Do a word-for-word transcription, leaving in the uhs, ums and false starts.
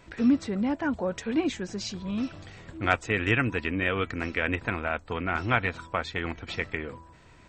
Permittu Nathan go Tolin Shus Shin. Natse Liram the network Nanga Nithan La Tona, Naris Pasha Yung Tapshakayo.